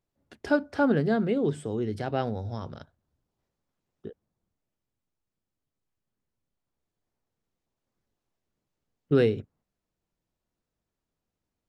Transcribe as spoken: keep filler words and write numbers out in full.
他他们人家没有所谓的加班文化嘛。对对